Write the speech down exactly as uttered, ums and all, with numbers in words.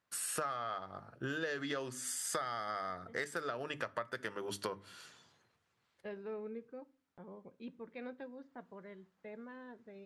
Sa, Leviosa. Esa es la única parte que me gustó. ¿Es lo único? Oh, ¿y por qué no te gusta? ¿Por el tema de